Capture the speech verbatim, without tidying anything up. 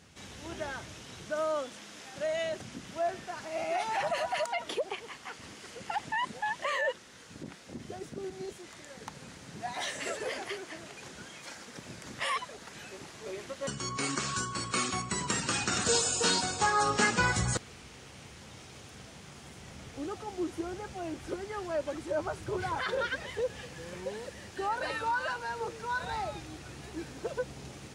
Una, dos, tres, vuelta. ¡Eh! High School Musical. Uno convulsione por el sueño, güey, para que sea más cura. ¡Corre, corre, Memo, corre!